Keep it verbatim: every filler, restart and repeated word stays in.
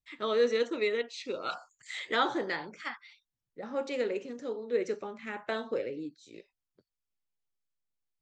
然后我就觉得特别的扯，然后很难看。然后这个雷霆特工队就帮他扳回了一局。